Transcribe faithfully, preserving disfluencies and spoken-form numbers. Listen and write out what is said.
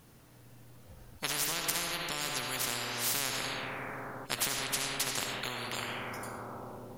It is located by the river Vega, a tributary to the Ugomba.